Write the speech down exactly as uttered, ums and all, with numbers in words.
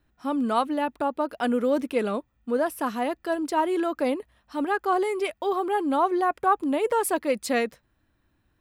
हम नव लैपटॉपक अनुरोध कयलहुँ मुदा सहायक कर्मचारी लोकनि हमरा कहलनि जे ओ हमरा नव लैपटॉप नहि दऽ सकैत छथि।